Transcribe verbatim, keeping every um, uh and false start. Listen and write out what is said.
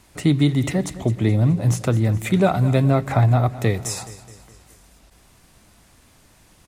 Kompatibilitätsproblemen installieren viele Anwender keine Updates.